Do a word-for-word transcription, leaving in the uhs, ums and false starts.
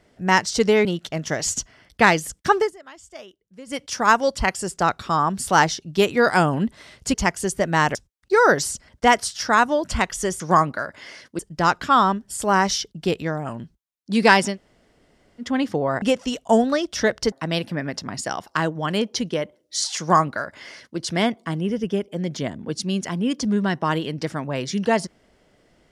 matched to their unique interest. Guys, come visit my state. Visit traveltexas.com slash get your own to Texas that matters. Yours. That's Travel Texas Stronger dot com slash get your own. You guys, in twenty-four, get the only trip to, I made a commitment to myself. I wanted to get stronger, which meant I needed to get in the gym, which means I needed to move my body in different ways. You guys